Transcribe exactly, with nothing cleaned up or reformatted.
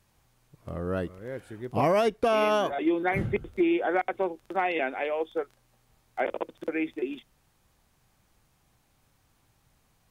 All right. Oh, yeah, sige po. All right. Uh, And, uh, yung nine fifty, alam ko na yan, I also, I also raised the issue